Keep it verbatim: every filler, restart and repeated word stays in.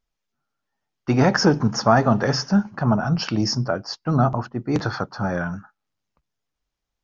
Die gehäckselten Zweige und Äste kann man anschließend als Dünger auf die Beete verteilen.